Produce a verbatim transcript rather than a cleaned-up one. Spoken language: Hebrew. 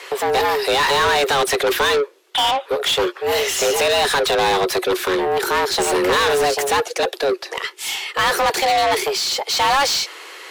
יאללה, היית רוצה כנפיים? כן. בבקשה. תמצאי לי אחד שלא היה רוצה כנפיים. אני יכולה לחשוב על כנפיים. זנב זה קצת התלבטות. אנחנו מתחילים לנחש. שלוש.